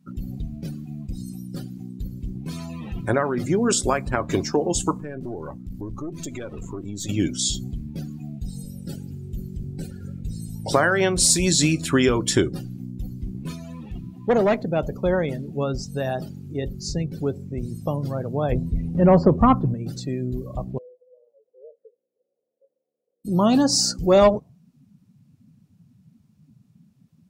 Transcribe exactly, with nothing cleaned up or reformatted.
And our reviewers liked how controls for Pandora were grouped together for easy use. Clarion C Z three oh two. What I liked about the Clarion was that it synced with the phone right away and also prompted me to upload. Minus, well,